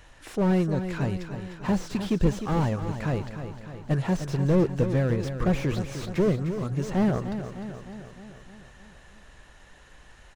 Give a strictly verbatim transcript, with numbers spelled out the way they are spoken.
Flying a kite has to keep his eye on the kite, and has to note the various pressures of the string on his hand.